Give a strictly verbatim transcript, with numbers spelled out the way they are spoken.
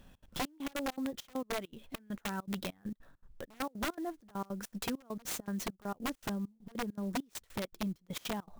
King had a walnut shell ready, and the trial began. But not one of the dogs the two eldest sons had brought with them would in the least fit into the shell.